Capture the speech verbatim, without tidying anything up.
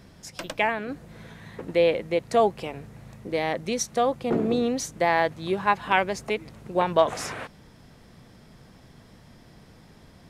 He can the, the token. The, this token means that you have harvested one box.